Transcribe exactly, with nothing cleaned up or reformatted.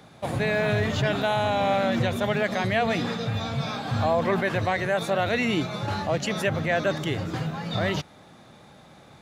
خدای ان شاء الله جلسه به ډېره کامیاب وي او ټول به اتفاق سره راغلي دي او چیف صاحب په قیادت کې